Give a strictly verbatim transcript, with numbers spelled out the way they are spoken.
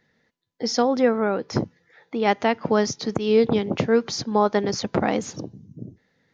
A soldier wrote: The attack was to the Union troops more than a surprise.